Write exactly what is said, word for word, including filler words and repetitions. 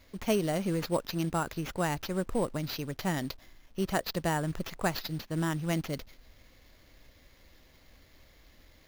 Taylor, who was watching in Berkeley Square, to report when she returned. He touched a bell and put a question to the man who entered.